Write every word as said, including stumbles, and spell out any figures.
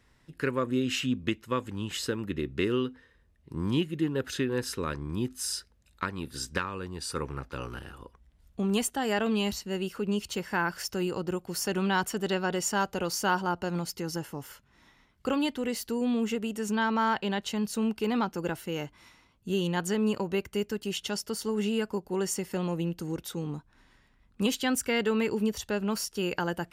Nejkrvavější bitva, v níž jsem kdy byl, nikdy nepřinesla nic ani vzdáleně srovnatelného. U města Jaroměř ve východních Čechách stojí od roku sedmnáct set devadesát rozsáhlá pevnost Josefov. Kromě turistů může být známá i nadšencům kinematografie. Její nadzemní objekty totiž často slouží jako kulisy filmovým tvůrcům. Měšťanské domy uvnitř pevnosti, ale také